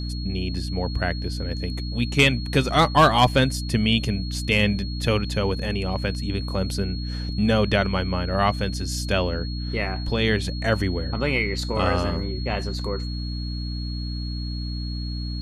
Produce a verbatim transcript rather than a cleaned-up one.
needs more practice, and I think we can, because our, our offense, to me, can stand toe-to-toe with any offense, even Clemson, no doubt in my mind. Our offense is stellar. Yeah. Players everywhere. I'm looking at your scores, um, and you guys have scored